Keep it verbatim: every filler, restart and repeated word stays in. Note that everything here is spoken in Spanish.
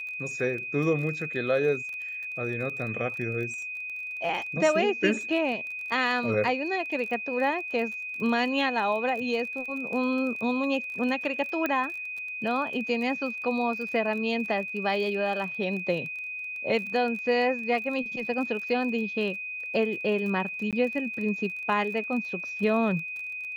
No sé, dudo mucho que lo hayas adivinado tan rápido, es Eh, no te voy a sé, decir es que, a am, ver. hay una caricatura que es Manny a la obra y es un un un muñe una caricatura, ¿no? Y tiene sus como sus herramientas y va y ayuda a la gente. Entonces, ya que me dijiste construcción, dije: "El el martillo es el principal de construcción".